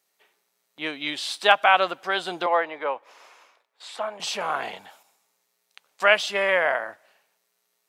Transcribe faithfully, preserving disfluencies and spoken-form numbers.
You, you step out of the prison door and you go, sunshine, fresh air,